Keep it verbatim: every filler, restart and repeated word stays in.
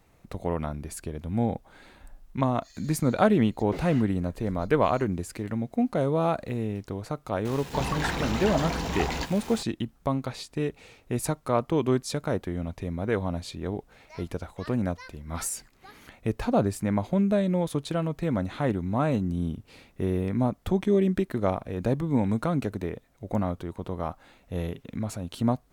ところなんですけれども、まあ、ですのである意味こうタイムリーなテーマではあるんですけれども、今回は、えー、とサッカーヨーロッパ選手権ではなくてもう少し一般化して、えー、サッカーとドイツ社会というようなテーマでお話を、えー、いただくことになっています。えー、ただですね、まあ、本題のそちらのテーマに入る前に、えーまあ、東京オリンピックが、えー、大部分を無観客で行うということが、えー、まさに決まっ